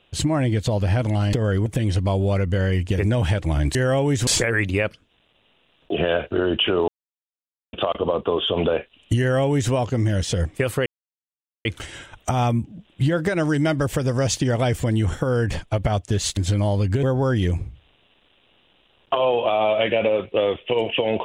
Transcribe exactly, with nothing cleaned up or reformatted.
This Morning gets all the headline story things about Waterbury, get no headlines. You're always buried, yep. Yeah, very true. We'll talk about those someday. You're always welcome here, sir. Feel free. Um, you're going to remember for the rest of your life when you heard about this and all the good. Where were you? Oh, uh, I got a, a phone call